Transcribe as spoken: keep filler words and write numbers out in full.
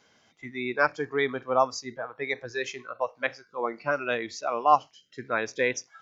to the NAFTA agreement would obviously have a big imposition on both Mexico and Canada, who sell a lot to the United States.